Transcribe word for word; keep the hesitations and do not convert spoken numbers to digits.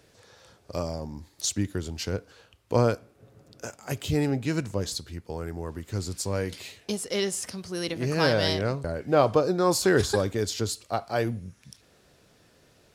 um, speakers and shit. But I can't even give advice to people anymore because it's like it's it is completely different yeah, climate. You know? No, but in all seriousness, like it's just I, I